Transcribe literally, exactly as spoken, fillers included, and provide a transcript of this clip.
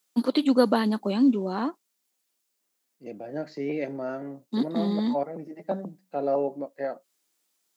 Bawang putih juga banyak kok yang jual. Ya banyak sih emang, cuman orang Mhm. orang di sini kan kalau me kayak